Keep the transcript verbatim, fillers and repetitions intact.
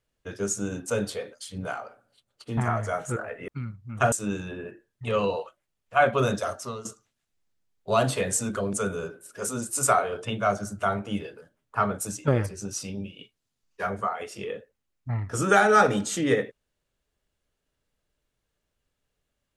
也就是政权的熏陶熏陶这样子来练。嗯嗯，它是有，它也不能讲说完全是公正的，可是至少有听到就是当地人的他们自己的就是心理想法一些。嗯，可是他让你去